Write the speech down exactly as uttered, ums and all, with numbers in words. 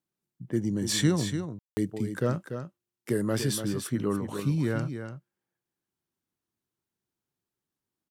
de dimensión, dimensión poética, poética, que además, que además estudió filología, filología